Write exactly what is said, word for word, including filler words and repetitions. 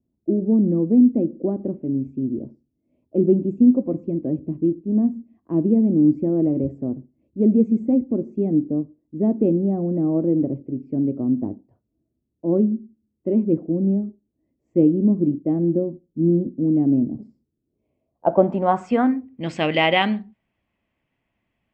hubo noventa y cuatro femicidios. El veinticinco por ciento de estas víctimas había denunciado al agresor y el dieciséis por ciento ya tenía una orden de restricción de contacto. Hoy, tres de junio, seguimos gritando ni una menos. A continuación nos hablarán